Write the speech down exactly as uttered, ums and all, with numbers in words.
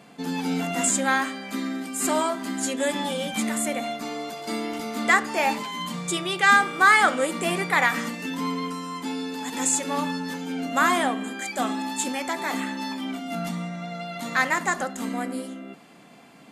私はそう自分に言い聞かせる。だって君が前を向いているから。私も前を向くと決めたから。あなたと共に